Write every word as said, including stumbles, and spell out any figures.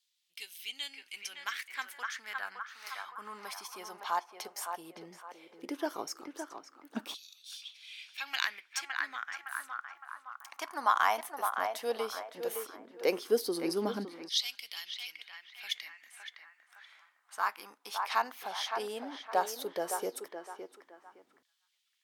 gewinnen, in so einen Machtkampf rutschen wir dann. Und nun möchte ich dir so ein paar Tipps geben, wie du da rauskommst. Okay. Fang mal an mit Tipp Nummer eins. Tipp Nummer eins ist natürlich, und das denke ich, wirst du sowieso machen, schenke deinem Kind Verständnis. Sag ihm, ich kann verstehen, dass du das jetzt